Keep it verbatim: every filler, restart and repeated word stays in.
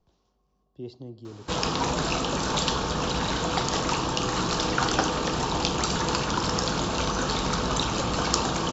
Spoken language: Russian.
песня гелик.